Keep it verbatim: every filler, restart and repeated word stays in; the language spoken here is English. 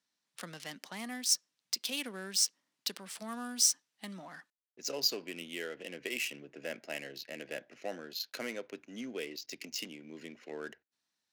from event planners to caterers to performers and more. It's also been a year of innovation with event planners and event performers coming up with new ways to continue moving forward.